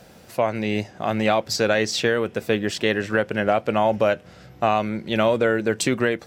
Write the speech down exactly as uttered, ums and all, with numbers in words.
on the on the opposite ice here with the figure skaters ripping it up and all, but um, you know, they're they're two great